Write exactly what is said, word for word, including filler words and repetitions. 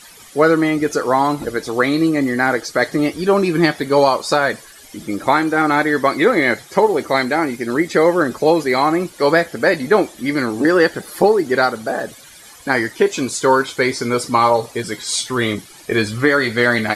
weatherman gets it wrong. If it's raining and you're not expecting it, you don't even have to go outside. You can climb down out of your bunk. You don't even have to totally climb down. You can reach over and close the awning, go back to bed. You don't even really have to fully get out of bed. Now, your kitchen storage space in this model is extreme. It is very, very nice.